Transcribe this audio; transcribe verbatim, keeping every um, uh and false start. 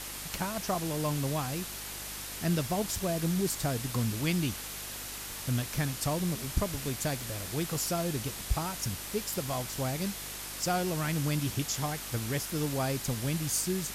car trouble along the way, and the Volkswagen was towed to Goondiwindi. The mechanic told him it would probably take about a week or so to get the parts and fix the Volkswagen, so Lorraine and Wendy hitchhiked the rest of the way to Wendy Sue's